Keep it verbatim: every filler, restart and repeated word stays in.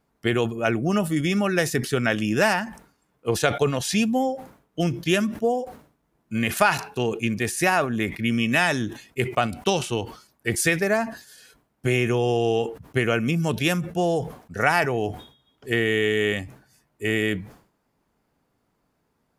pero algunos vivimos la excepcionalidad, o sea, conocimos un tiempo nefasto, indeseable, criminal, espantoso, etcétera, pero, pero al mismo tiempo raro, eh, eh,